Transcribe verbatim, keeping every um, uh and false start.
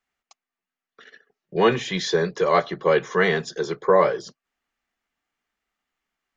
One she sent to occupied France as a prize.